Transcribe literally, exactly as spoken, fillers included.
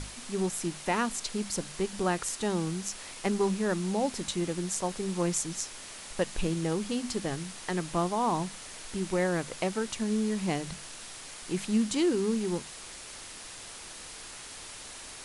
You will see vast heaps of big black stones, and will hear a multitude of insulting voices. But pay no heed to them, and above all, beware of ever turning your head. If you do, you will